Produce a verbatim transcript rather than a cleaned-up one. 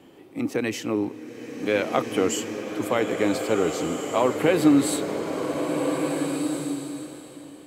international uh, actors to fight against terrorism. Our presence